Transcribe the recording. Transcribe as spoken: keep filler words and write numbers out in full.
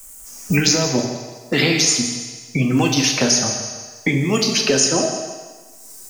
Nous avons réussi une modification. Une modification